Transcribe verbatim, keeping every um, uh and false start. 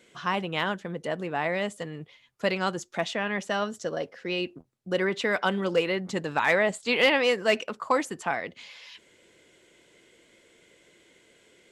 hiding out from a deadly virus and putting all this pressure on ourselves to like create literature unrelated to the virus. Do you know what I mean? Like, of course it's hard.